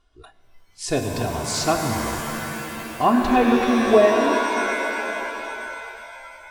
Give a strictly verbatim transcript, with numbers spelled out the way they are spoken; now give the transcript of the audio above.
said Adela suddenly. "Aren't I looking well?"